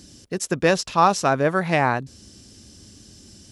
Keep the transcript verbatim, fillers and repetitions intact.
It's the best toss I've ever had.